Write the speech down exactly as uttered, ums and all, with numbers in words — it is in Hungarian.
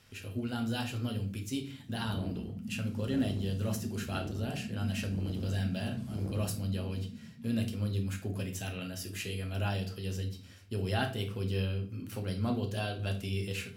és a hullámzás az nagyon pici, de állandó. És amikor jön egy drasztikus változás, jelen esetben mondjuk az ember, amikor azt mondja, hogy ő neki mondjuk most kukoricára lenne szüksége, mert rájött, hogy ez egy jó játék, hogy fog egy magot, elveti, és